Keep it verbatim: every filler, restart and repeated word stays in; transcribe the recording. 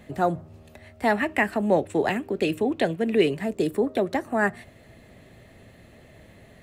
thông. Theo H K không một, vụ án của tỷ phú Trần Vinh Luyện hay tỷ phú Châu Trác Hoa